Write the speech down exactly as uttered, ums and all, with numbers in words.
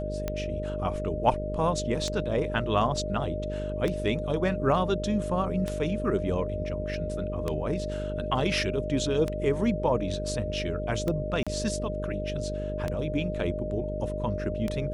said she. "After what passed yesterday and last night, I think I went rather too far in favour of your injunctions than otherwise, and I should have deserved everybody's censure as the basest of creatures had I been capable of contributing